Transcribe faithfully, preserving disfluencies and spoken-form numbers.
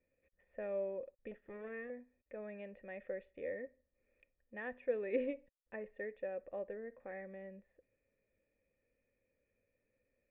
So before going into my first year, naturally, I search up all the requirements